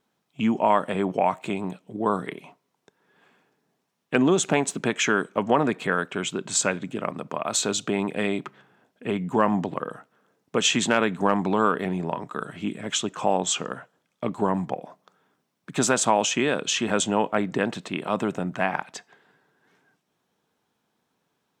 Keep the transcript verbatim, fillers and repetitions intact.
You are a walking worry. And Lewis paints the picture of one of the characters that decided to get on the bus as being a, a grumbler. But she's not a grumbler any longer. He actually calls her a grumble. Because that's all she is. She has no identity other than that.